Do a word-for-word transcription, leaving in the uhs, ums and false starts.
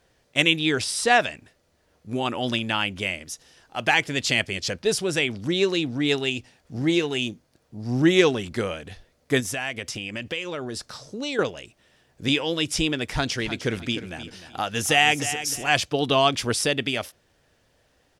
and in year seven, won only nine games. Uh, back to the championship. This was a really, really, really, really good Gonzaga team, and Baylor was clearly the only team in the country, country that could have beaten them. them. Uh, the Zags, uh, the Zags slash Bulldogs were said to be a